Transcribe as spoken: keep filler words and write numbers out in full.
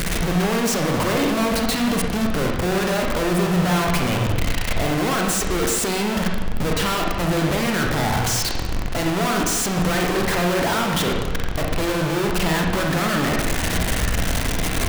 The noise of a great multitude of people poured up over the balcony, and once it seemed the top of a banner passed, and once some brightly colored object, a pale blue cap or garment,